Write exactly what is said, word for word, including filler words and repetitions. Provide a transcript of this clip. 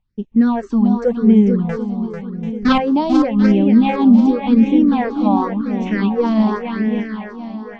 อีกนอ ศูนย์จุดหนึ่ง ไทยได้อย่างเหนียวแน่น จู เอ็น ที่มาของฉายา